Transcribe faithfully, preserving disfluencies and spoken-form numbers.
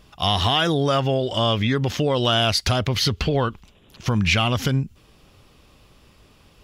a high level of year before last type of support from Jonathan